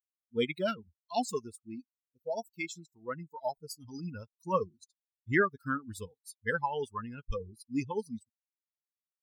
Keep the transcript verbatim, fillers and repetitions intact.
Way to go! Also this week, the qualifications for running for office in Helena closed. Here are the current results. Mayor Hall is running unopposed. Lee Hosley's